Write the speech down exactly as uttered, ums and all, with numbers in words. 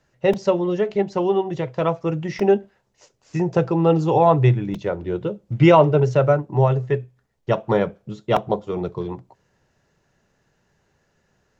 Hem savunacak hem savunulmayacak tarafları düşünün. Sizin takımlarınızı o an belirleyeceğim diyordu. Bir anda mesela ben muhalefet yapmaya yapmak zorunda kalıyorum.